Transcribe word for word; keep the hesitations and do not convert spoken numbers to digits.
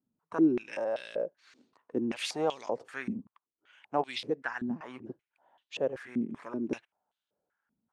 ال النفسية والعاطفية، إن هو بيشِد على اللعيبة، مش عارف إيه الكلام ده.